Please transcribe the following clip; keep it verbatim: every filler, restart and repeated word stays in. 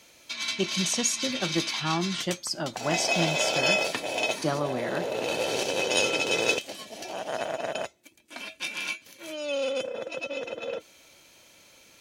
It consisted of the townships of Westminster, Delaware,